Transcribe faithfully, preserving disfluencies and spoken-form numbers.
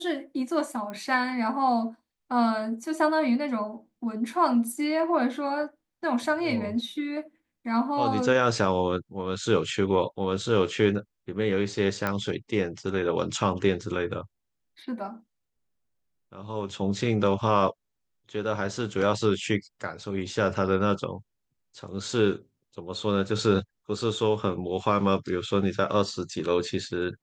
是一座小山，然后呃，就相当于那种文创街，或者说那种商业园哦区，然哦，你后这样想，我们我们是有去过，我们是有去那里面有一些香水店之类的、文创店之类的。是的。然后重庆的话，觉得还是主要是去感受一下它的那种城市，怎么说呢？就是不是说很魔幻吗？比如说你在二十几楼，其实